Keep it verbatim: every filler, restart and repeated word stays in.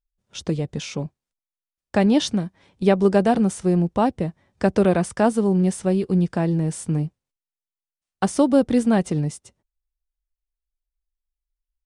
что я пишу. Конечно, я благодарна своему папе, который рассказывал мне свои уникальные сны. Особая признательность